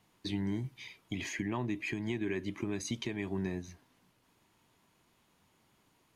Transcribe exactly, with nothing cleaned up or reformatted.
Aux États-Unis, il fut l'un des pionniers de la diplomatie camerounaise.